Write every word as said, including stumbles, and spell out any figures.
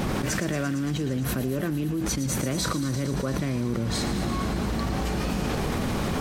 Els que reben una ajuda inferior a mil vuit-cents tres coma zero quatre euros.